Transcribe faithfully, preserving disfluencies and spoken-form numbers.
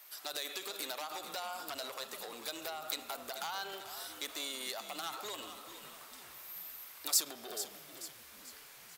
Na daytoy ket inarakop da nga nalukay ti kaon ganda kinaddaan iti panangaklon nga si bubuo.